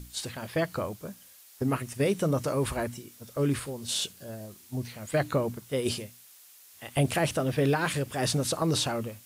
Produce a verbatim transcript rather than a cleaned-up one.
te gaan verkopen. De markt weet dan dat de overheid die, dat oliefonds uh, moet gaan verkopen tegen. En krijgt dan een veel lagere prijs dan dat ze anders zouden